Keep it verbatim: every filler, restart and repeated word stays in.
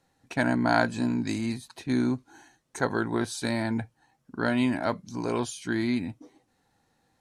can imagine these two, covered with sand, running up the little street.